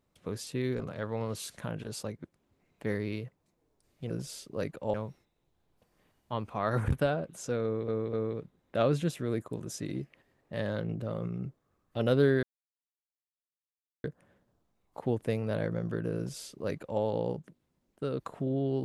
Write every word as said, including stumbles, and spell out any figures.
supposed to, and like everyone was kind of just like very, you know, was, like all you know, on par with that. So that was just really cool to see. And um, another cool thing that I remembered is like all the cool